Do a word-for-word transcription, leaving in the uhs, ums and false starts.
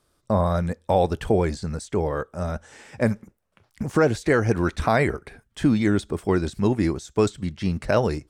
on all the toys in the store. Uh, and Fred Astaire had retired two years before this movie. It was supposed to be Gene Kelly